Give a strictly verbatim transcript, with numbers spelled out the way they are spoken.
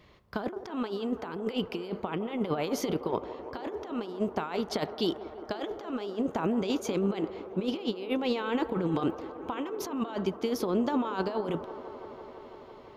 கருத்தம்மையின் தங்கைக்கு பன்னெண்டு வயசு இருக்கும். கருத்தம்மையின் தாய் சக்கி. கருத்தம்மையின் தந்தை செம்பன். மிக ஏழ்மையான குடும்பம். பணம் சம்பாதித்து சொந்தமாக ஒரு